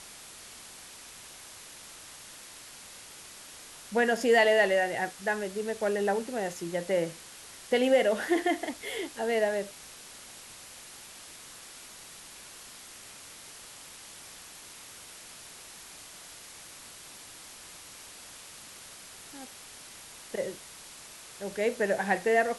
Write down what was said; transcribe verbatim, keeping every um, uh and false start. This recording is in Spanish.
Bueno, sí, dale, dale, dale. Ah, dame, dime cuál es la última y así ya te, te libero. A ver, a ver. Ah, te- ok, pero ajá, el té de arroz